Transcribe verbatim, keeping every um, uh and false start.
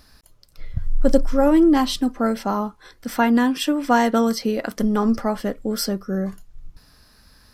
With a growing national profile, the financial viability of the non-profit also grew.